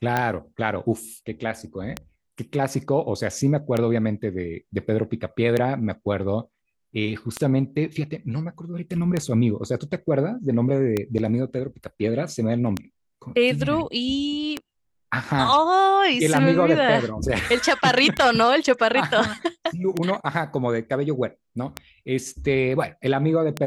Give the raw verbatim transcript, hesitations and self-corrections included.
Claro, claro, uf, qué clásico, ¿eh? Qué clásico, o sea, sí me acuerdo obviamente de, de Pedro Picapiedra, me acuerdo, eh, justamente, fíjate, no me acuerdo ahorita el nombre de su amigo, o sea, ¿tú te acuerdas del nombre de- del amigo de Pedro Picapiedra? Se me da el nombre. ¿Cómo- ¿Quién era? Pedro y... Ajá, ¡Ay! el Se me amigo de olvida. Pedro, o sea, El chaparrito, ¿no? El chaparrito. ajá, sí, uno, ajá, como de cabello güero, ¿no? Este, bueno, el amigo de